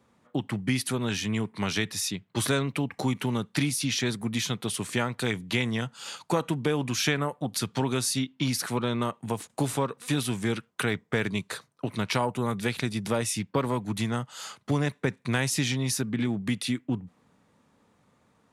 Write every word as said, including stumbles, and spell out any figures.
от убийства на жени от мъжете си. Последното от които на трийсет и шест годишната софиянка Евгения, която бе удушена от съпруга си и изхвърлена в куфар в язовир край Перник. От началото на две хиляди двадесет и първа година поне петнайсет жени са били убити от